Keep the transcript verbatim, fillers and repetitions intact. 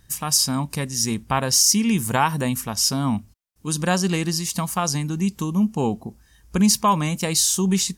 Inflação quer dizer, para se livrar da inflação, os brasileiros estão fazendo de tudo um pouco, principalmente as substituições